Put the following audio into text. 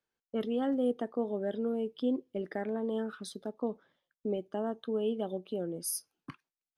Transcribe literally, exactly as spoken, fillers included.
Herrialdeetako gobernuekin elkarlanean jasotako metadatuei dagokionez.